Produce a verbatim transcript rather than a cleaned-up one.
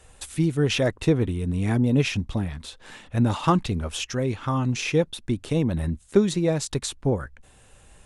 Feverish activity in the ammunition plants, and the hunting of stray Han ships became an enthusiastic sport.